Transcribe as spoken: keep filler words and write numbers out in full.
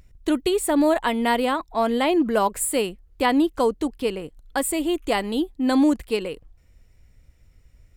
त्रुटी समोर आणणाऱ्या ऑनलाइन ब्लॉग्सचे त्यांनी कौतुक केले, असेही त्यांनी नमूद केले.